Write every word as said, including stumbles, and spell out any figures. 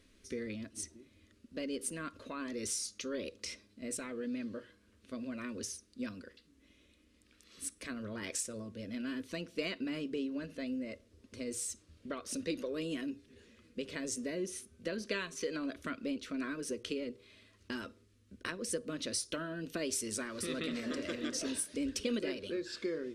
experience, but it's not quite as strict as I remember from when I was younger. It's kind of relaxed a little bit, and I think that may be one thing that has brought some people in, because those those guys sitting on that front bench when I was a kid, uh, I was a bunch of stern faces I was looking into. It was intimidating. It's scary.